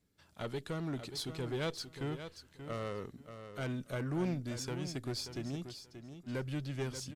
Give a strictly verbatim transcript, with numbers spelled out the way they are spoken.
avec quand même le, avec ce caveat que, euh, à, à l'aune des services écosystémiques, la biodiversité